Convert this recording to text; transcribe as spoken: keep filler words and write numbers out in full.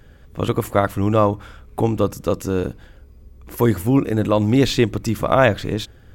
Er was ook een vraag van hoe nou komt dat, dat uh, voor je gevoel in het land meer sympathie voor Ajax is.